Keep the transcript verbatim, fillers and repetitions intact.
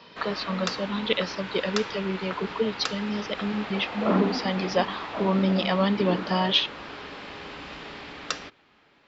Bwasonga Solange asabye abitabiriye gukurikira neza inyigisho no gusangiza ubumenyi abandi bataje